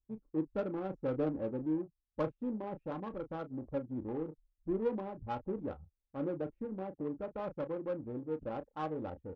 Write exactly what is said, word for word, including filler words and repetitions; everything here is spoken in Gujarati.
ઉત્તરમાં સદર્ન એવન્યુ, પશ્ચિમમાં શ્યામાપ્રસાદ મુખર્જી રોડ, પૂર્વમાં ઢાકુરિયા અને દક્ષિણમાં કોલકાતા સબઅર્બન રેલવે ટ્રેક આવેલા છે.